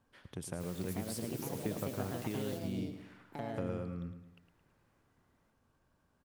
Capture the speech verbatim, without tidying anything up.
Deshalb, also da gibt es auf jeden Fall Charaktere, die ähm,